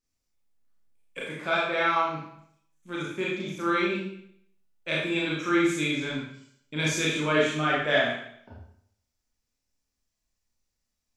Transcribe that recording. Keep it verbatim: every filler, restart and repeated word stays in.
at the cut down for the fifty-three at the end of preseason in a situation like that.